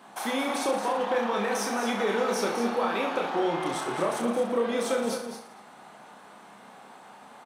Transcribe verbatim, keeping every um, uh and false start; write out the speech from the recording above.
Fim, São Paulo permanece na liderança com quarenta pontos. O próximo compromisso é no